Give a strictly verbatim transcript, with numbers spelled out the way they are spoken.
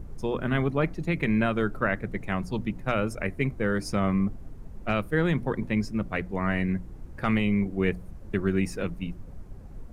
And I would like to take another crack at the council because I think there are some uh, fairly important things in the pipeline coming with the release of V.